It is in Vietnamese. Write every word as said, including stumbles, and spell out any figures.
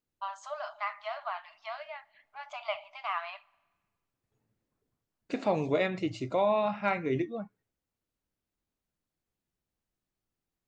Ờ, số lượng nam giới và nữ giới á, nó chênh lệch như thế nào em? Cái phòng của em thì chỉ có hai người nữ thôi.